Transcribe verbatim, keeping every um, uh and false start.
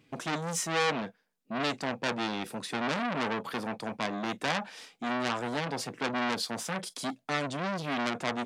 Donc les lycéennes n'étant pas des fonctionnaires, ne représentant pas l'État, il n'y a rien dans cette loi de mille neuf cent cinq qui induise une interdiction